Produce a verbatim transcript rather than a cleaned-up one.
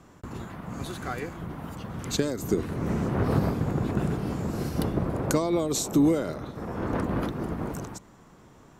Posso Sky? Certo. Colors to wear.